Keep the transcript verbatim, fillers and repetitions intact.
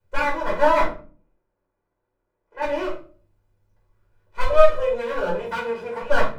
จ้างผู้ขอโทษแค่นี้ทำเรื่องคืนเงินเหรอมีตังค์ในชีวิตทั้งหมด